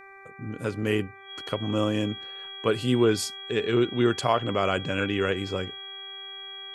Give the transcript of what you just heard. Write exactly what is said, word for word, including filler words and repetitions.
has made a couple million, but he was, it, it, we were talking about identity, right? He's like,